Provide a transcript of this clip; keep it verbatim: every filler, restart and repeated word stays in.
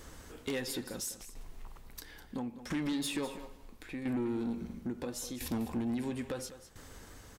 et elle se casse. Donc plus bien sûr, plus le, le passif, donc le niveau du passif